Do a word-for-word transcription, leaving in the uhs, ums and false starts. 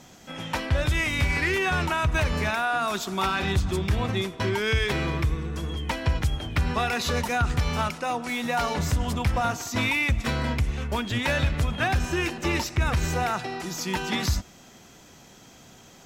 Ele iria navegar os mares do mundo inteiro para chegar a tal ilha ao sul do Pacífico, onde ele pudesse descansar e se distrair.